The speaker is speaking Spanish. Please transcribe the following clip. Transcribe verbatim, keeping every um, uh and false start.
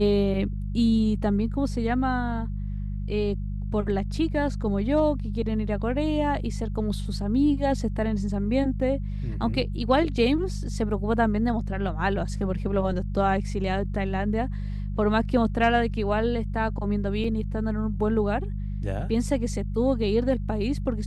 Eh, y también, ¿cómo se llama? Eh, por las chicas como yo que quieren ir a Corea y ser como sus amigas, estar en ese ambiente. Ujú. Aunque igual James se preocupa también de mostrar lo malo. Así que, por ejemplo, cuando estaba exiliado en Tailandia, por más que mostrara de que igual estaba comiendo bien y estando en un buen lugar, ¿Ya? piensa que se tuvo que ir del país porque